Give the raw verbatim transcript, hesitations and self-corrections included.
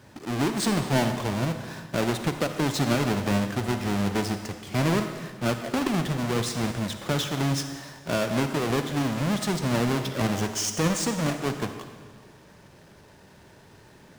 Lives in Hong Kong, uh, was picked up Thursday night in Vancouver during a visit to Canada. Now, according to the R C M P's press release, uh, Mako allegedly used his knowledge and his extensive network of